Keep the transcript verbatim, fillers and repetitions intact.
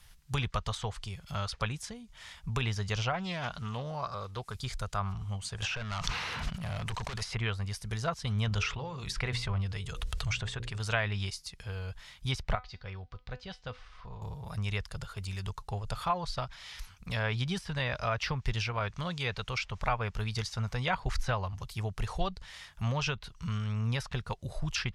Были потасовки э, с полицией, были задержания, но э, до каких-то там, ну, совершенно, э, до какой-то серьезной дестабилизации не дошло и, скорее всего, не дойдет, потому что все-таки в Израиле есть, э, есть практика и опыт протестов, э, они редко доходили до какого-то хаоса. Э, единственное, о чем переживают многие, это то, что правое правительство Нетаньяху в целом, вот его приход может м, несколько ухудшить